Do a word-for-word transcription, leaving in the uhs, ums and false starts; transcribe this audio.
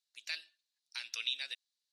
Hospital Antonina de